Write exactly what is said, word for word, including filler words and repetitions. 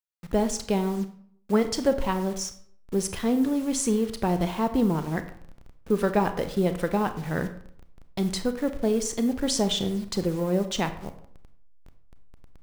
best gown, went to the palace, was kindly received by the happy monarch, who forgot that he had forgotten her, and took her place in the procession to the royal chapel.